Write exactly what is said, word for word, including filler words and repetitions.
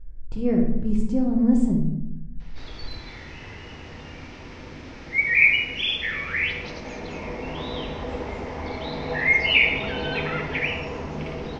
Dear, be still and listen.